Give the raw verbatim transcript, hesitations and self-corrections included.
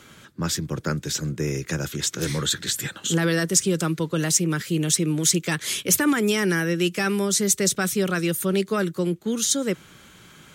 más importantes de cada fiesta de moros y cristianos. La verdad es que yo tampoco las imagino sin música. Esta mañana dedicamos este espacio radiofónico al concurso de